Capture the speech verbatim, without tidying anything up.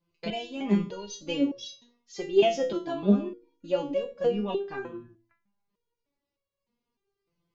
Creien en dos déus, saviesa tot amunt i el Déu que viu al camp.